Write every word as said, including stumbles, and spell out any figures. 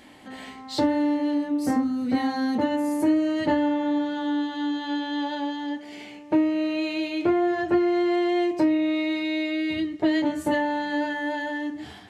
Je me souviens de cela. Il y avait une palissade